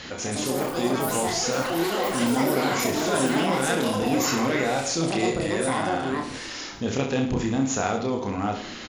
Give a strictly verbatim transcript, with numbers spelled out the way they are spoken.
La sento che possa innamorarsi e fare innamorare un bellissimo ragazzo che era nel frattempo fidanzato con un'altra